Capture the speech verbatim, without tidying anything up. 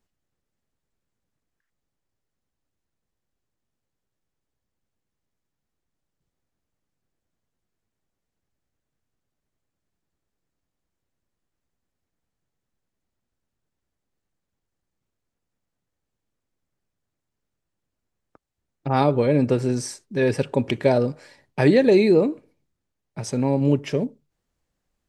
Ah, bueno, entonces debe ser complicado. Había leído hace no mucho